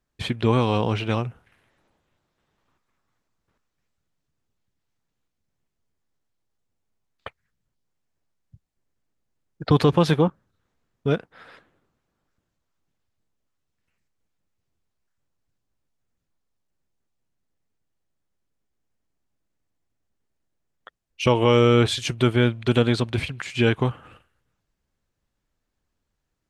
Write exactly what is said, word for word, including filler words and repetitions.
Les films d'horreur euh, en général. Et ton top un, c'est quoi? Ouais. Genre, euh, si tu me devais me donner un exemple de film, tu dirais quoi?